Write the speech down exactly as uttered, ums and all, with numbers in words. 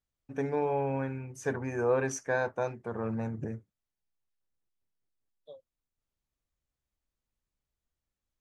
Tengo en servidores cada tanto realmente.